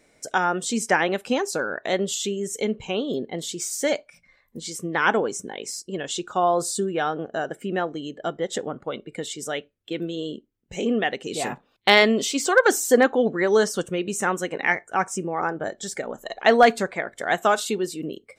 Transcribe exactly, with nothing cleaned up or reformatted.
um, she's dying of cancer and she's in pain and she's sick and she's not always nice. You know, she calls Soo Young, uh, the female lead, a bitch at one point because she's like, give me pain medication. Yeah. And she's sort of a cynical realist, which maybe sounds like an oxymoron, but just go with it. I liked her character. I thought she was unique.